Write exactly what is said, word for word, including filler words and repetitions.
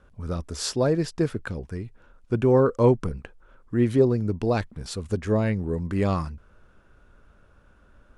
Without the slightest difficulty, the door opened, revealing the blackness of the drawing-room beyond.